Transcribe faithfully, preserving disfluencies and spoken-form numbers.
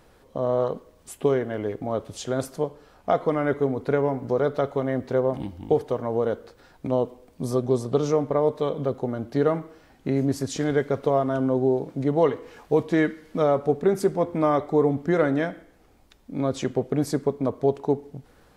стои, нели, моето членство. Ако на некој му требам во ред, ако не им требам, mm-hmm. повторно во ред. Но за, го задржувам правото да коментирам и ми се чини дека тоа најмногу ги боли. Оти, по принципот на корумпирање, значи по принципот на подкуп,